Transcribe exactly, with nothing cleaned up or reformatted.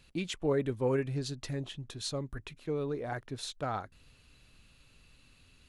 Each boy devoted his attention to some particularly active stock.